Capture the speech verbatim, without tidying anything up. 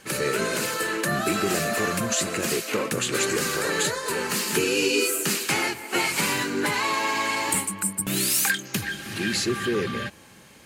Vive la mejor música de todos los tiempos. Kiss F M. Kiss F M.